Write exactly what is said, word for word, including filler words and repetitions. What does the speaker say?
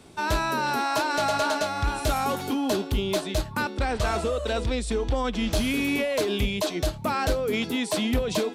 Salto quinze, atrás das outras vem seu bonde de elite. Parou e disse hoje eu